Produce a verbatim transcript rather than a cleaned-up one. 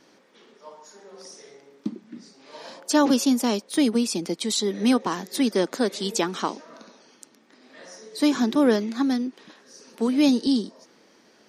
教会现在最危险的就是没有把罪的课题讲好，所以很多人他们不愿意